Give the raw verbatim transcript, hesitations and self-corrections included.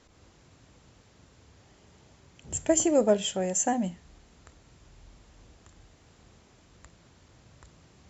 спасибо большое сами